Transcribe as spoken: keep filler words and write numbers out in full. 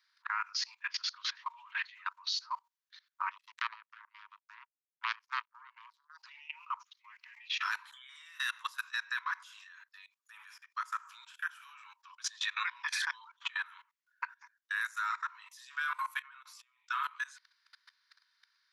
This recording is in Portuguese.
caso, assim, dessas que você falou, né, de adoção, a gente está aprendendo bem, mas na rua mesmo não tem nenhum, não. Não é que a gente... Aqui você tem até matilha, tem, tem vezes que passa vinte cachorros juntos, esse dia não é dia, não. Exatamente, se tiver uma fêmea no cio, então é mesmo.